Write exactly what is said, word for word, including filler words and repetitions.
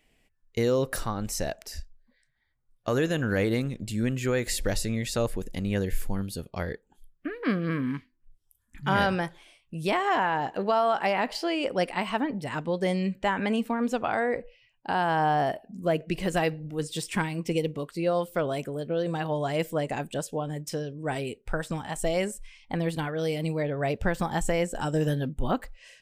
Ill concept. Other than writing, do you enjoy expressing yourself with any other forms of art? Hmm. Yeah. Um, yeah. Well, I actually, like, I haven't dabbled in that many forms of art. Uh, like, because I was just trying to get a book deal for, like, literally my whole life. Like, I've just wanted to write personal essays, and there's not really anywhere to write personal essays other than a book.